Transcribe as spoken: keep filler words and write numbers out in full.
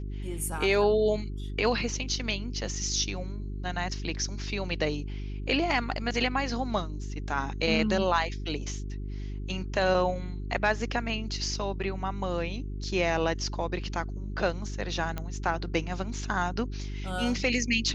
Eu Exatamente. eu recentemente assisti um na Netflix, um filme daí. Ele é ma mas ele é mais romance, tá, é The Hum. Life List. Então, é basicamente sobre uma mãe que ela descobre que tá com um câncer já num estado bem avançado, e Hã. infelizmente